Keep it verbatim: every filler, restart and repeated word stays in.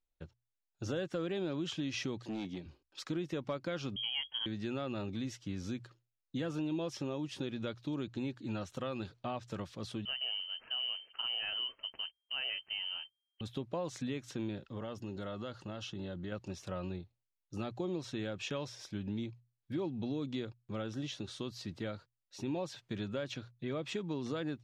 За это время вышли еще книги. «Вскрытие покажет» переведена на английский язык. Я занимался научной редактурой книг иностранных авторов о суде. Выступал с лекциями в разных городах нашей необъятной страны. Знакомился и общался с людьми. Вел блоги в различных соцсетях. Снимался в передачах и вообще был занят